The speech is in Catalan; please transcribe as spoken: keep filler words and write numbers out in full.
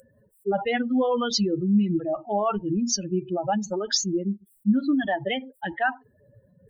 La pèrdua o lesió d'un membre o òrgan inservible abans de l'accident no donarà dret a cap